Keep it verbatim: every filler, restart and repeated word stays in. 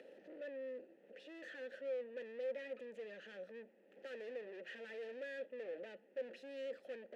มันพี่คะคือมันไม่ได้จริงๆอะค่ะคือตอนนี้หนูมีภาระเยอะมากหนูแบบเป็นพี่คน